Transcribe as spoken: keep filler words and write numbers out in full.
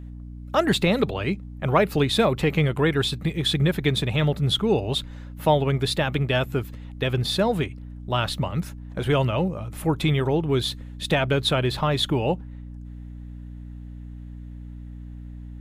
Understandably, and rightfully so, taking a greater significance in Hamilton schools following the stabbing death of Devin Selvey last month. As we all know, a fourteen-year-old was stabbed outside his high school.